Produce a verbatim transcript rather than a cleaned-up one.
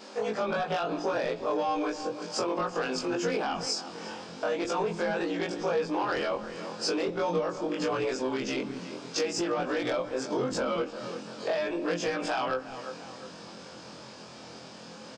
And you come back out and play along with some of our friends from the Treehouse. I think it's only fair that you get to play as Mario. So Nate Bildorf will be joining as Luigi, J C Rodrigo as Blue Toad, and Rich Amtower